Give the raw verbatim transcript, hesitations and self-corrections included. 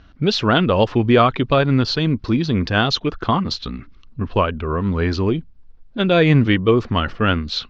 "Miss Randolph will be occupied in the same pleasing task with Conniston," replied Durham, lazily, "and I envy both my friends.